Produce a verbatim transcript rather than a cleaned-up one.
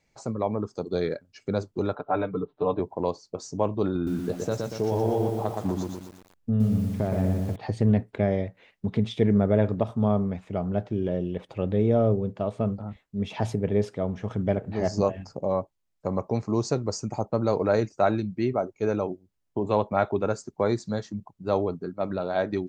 احسن من العمله الافتراضيه. يعني مش في ناس بتقول لك اتعلم بالافتراضي وخلاص، بس برضو الاحساس مش هو هو واتحط فلوس. امم فانت بتحس انك آه، ممكن تشتري مبالغ ضخمة في العملات ال- الافتراضية، وانت اصلا آه. مش حاسب الريسك او مش واخد بالك من حاجات معينة. بالظبط اه. لما تكون فلوسك بس انت حاطط مبلغ قليل تتعلم بيه، بعد كده لو ظبط معاك ودرست كويس ماشي، ممكن تزود المبلغ عادي